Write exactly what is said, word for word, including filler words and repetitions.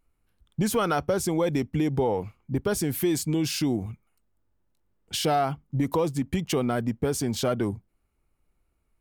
This one na person wey dey play ball. The person face no show sha because the picture na the person shadow.